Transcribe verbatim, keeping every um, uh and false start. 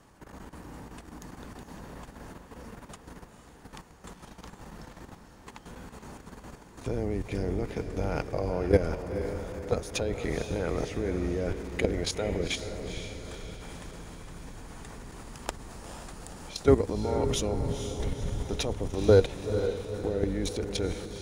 There we go, look at that. Oh yeah, that's taking it now, that's really uh, getting established. Still got the marks on the top of the lid where I used it to